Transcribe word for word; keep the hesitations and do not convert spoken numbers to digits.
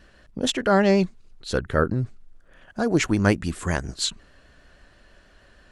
"Mister Darnay," said Carton, "I wish we might be friends."